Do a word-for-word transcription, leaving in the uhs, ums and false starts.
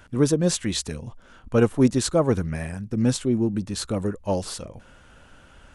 There is a mystery still, but if we discover the man, the mystery will be discovered also.